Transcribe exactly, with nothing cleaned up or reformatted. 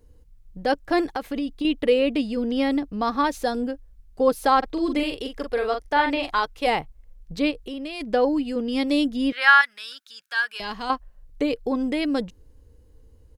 दक्खन अफ्रीकी trade union महासंघ COSATU दे इक प्रवक्ता ने आखेआ ऐ जे इ'नें दऊ यूनियनें गी रिहा नेईं कीता गेआ हा ते उं'दे मजूद